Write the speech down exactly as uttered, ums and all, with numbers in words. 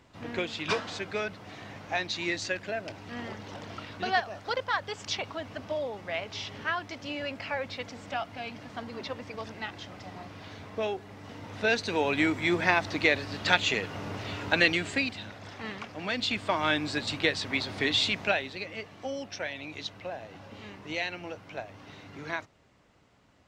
because she looks so good and she is so clever. Mm. Well, uh, what about this trick with the ball, Reg? How did you encourage her to start going for something which obviously wasn't natural to her? Well, first of all, you, you have to get her to touch it, and then you feed her. Mm. And when she finds that she gets a piece of fish, she plays. Again, it, all training is play, mm. the animal at play. You have